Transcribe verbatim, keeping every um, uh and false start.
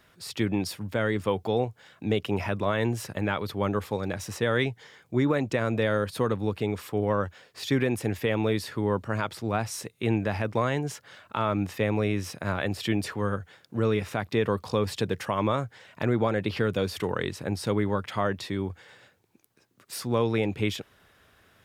students very vocal, making headlines, and that was wonderful and necessary. We went down there sort of looking for students and families who were perhaps less in the headlines, um, families uh, and students who were really affected or close to the trauma, and we wanted to hear those stories. And so we worked hard to slowly and patiently